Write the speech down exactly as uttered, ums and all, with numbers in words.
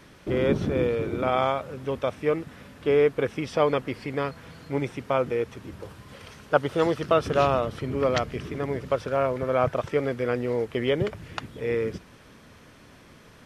que es eh, la dotación que precisa una piscina municipal de este tipo. La piscina municipal será, sin duda, la piscina municipal será una de las atracciones del año que viene. Eh,